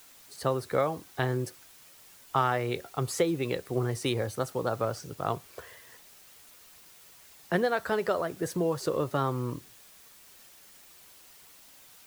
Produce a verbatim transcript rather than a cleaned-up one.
to tell this girl, and I I'm saving it for when I see her. So that's what that verse is about. And then I kind of got like this more sort of um